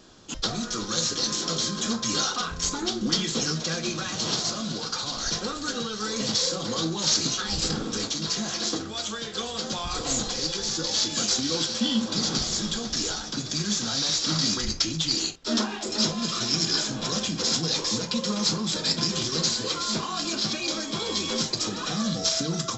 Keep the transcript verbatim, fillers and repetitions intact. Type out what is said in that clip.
Meet the residents of Zootopia. We feel dirty rats. Some work hard. Lumber delivery. And some are wealthy. They can text. Watch where you're going, Fox. And take a selfie. Let's see those teeth. Zootopia. In theaters and IMAX three D. Rated P G. From the creators who brought you the flicks, Wreck-It Ralph, Frozen, and Big Hero six. All your favorite movies. From animal-filled